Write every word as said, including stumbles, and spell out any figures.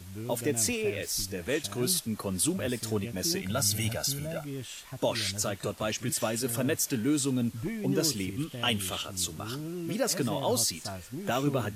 Auf der C E S, der weltgrößten Konsumelektronikmesse in Las Vegas wieder. Bosch zeigt dort beispielsweise vernetzte Lösungen, um das Leben einfacher zu machen. Wie das genau aussieht, darüber hat